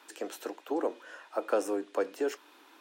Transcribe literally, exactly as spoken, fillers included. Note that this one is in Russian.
структурам оказывает поддержку